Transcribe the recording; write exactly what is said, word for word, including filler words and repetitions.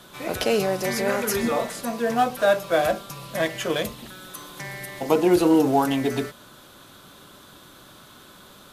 Okay, here are the results. The results, and they're not that bad, actually. But there is a little warning that the